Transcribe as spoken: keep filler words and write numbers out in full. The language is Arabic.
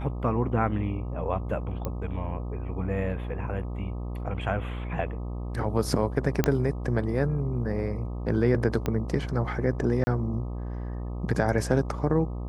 احط على الوورد اعمل ايه او ابدا بمقدمه الغلاف الحاجات دي، انا مش عارف حاجه. هو بص، هو كده كده النت مليان آه، اللي هي الدوكيومنتيشن او حاجات اللي هي م- بتاع رسالة تخرج.